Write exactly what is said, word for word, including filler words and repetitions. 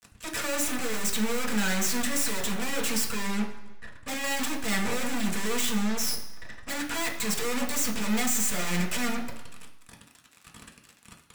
The course appears to be organized into a sort of military school, and learned with them all the evolutions, and practiced all the discipline necessary in a camp.